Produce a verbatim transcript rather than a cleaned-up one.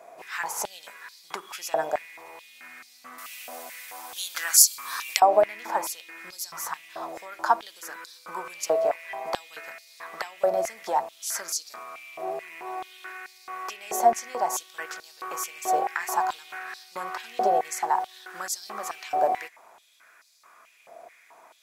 हारसिङैनो दुखु जानांगोन मीन राशि दावबायनायनि फारसे मोजां सान हरखाब लोगोजों गुबुन जायगायाव दावबायगोन दावबायनायजों गियान सोरजिगोन दिनै सानसेनि राशि फरायथिनायाबो एसेनोसै आसा खालामो नोंथांनि दिनैनि साना मोजाङै मोजां थांगोन।